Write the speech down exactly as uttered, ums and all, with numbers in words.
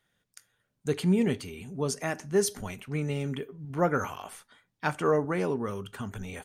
The community was at this point renamed Bruggerhof, after a railroad company.